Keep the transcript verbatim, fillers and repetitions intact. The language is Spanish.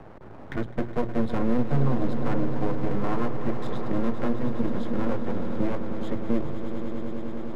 Respecto al pensamiento no hispánico, afirmaba que existía una transición a la teología positiva.